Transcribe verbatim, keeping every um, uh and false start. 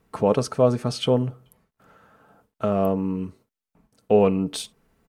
Quarters quasi fast schon. Ähm, und